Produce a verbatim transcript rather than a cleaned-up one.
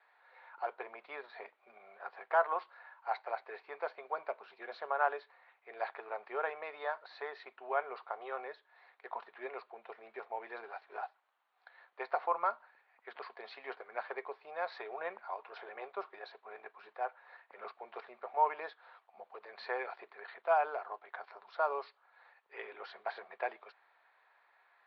al permitirse mmm, acercarlos hasta las trescientas cincuenta posiciones semanales en las que durante hora y media se sitúan los camiones que constituyen los puntos limpios móviles de la ciudad. De esta forma, estos utensilios de menaje de cocina se unen a otros elementos que ya se pueden depositar en los puntos limpios móviles, como pueden ser el aceite vegetal, la ropa y calzado usados, eh, los envases metálicos.